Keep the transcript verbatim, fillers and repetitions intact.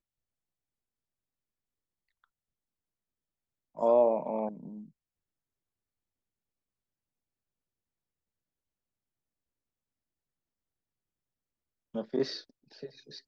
اه اه مفيش مفيش